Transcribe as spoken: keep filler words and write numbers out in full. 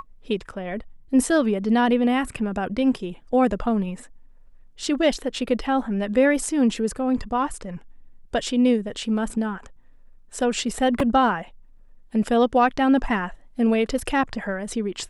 he declared, and Sylvia did not even ask him about Dinky or the ponies. She wished that she could tell him that very soon she was going to Boston, but she knew that she must not. So she said goodbye, and Philip walked down the path and waved his cap to her as he reached the